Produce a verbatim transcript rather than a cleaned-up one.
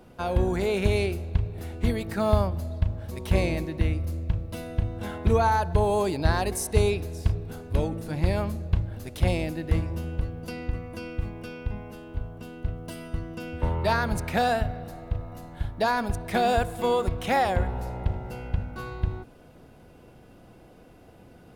Oh, hey, hey, here he comes, the candidate. Blue-eyed boy, United States, vote for him, the candidate. Diamonds cut, diamonds cut for the carats.